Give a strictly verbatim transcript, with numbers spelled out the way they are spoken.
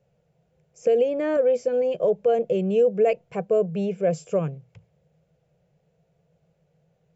Selina recently opened A New Black Pepper Beef Restaurant